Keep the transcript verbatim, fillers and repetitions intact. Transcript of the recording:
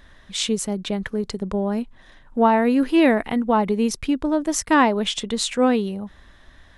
she said gently to the boy. "Why are you here, and why do these people of the sky wish to destroy you?"